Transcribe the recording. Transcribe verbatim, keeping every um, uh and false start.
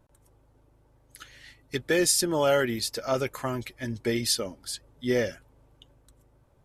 It bears similarities to other crunk and B songs, Yeah!